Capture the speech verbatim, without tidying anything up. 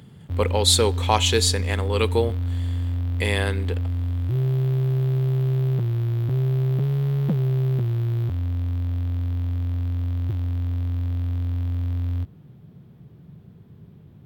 but also cautious and analytical. And